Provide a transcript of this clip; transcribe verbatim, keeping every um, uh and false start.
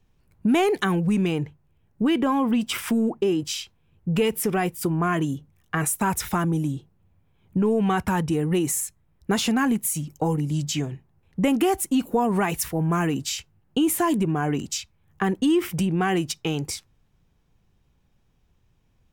Men and women wey don reach full age get right to marry and start family, no matter their race, nationality or religion. Dem get equal rights for marriage, inside the marriage, and if the marriage end.